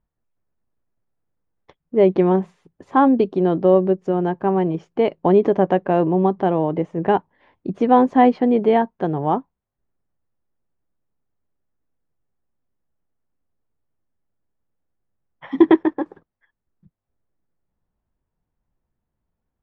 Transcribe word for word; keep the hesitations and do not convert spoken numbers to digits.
じゃあ行きます。さんびきの動物を仲間にして鬼と戦う桃太郎ですが、一番最初に出会ったのは？